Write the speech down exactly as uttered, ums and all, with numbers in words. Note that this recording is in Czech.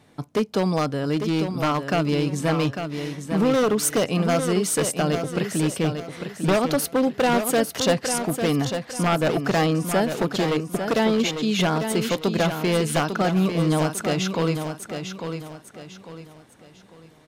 A tyto mladé lidi, válka v jejich zemi. Kvůli ruské invazi se stali uprchlíky. Byla to spolupráce třech skupin. Mladé Ukrajince fotili ukrajinští žáci fotografie základní umělecké školy.